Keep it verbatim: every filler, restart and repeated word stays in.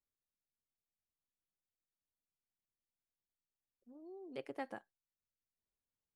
Mm, ¿de qué trata?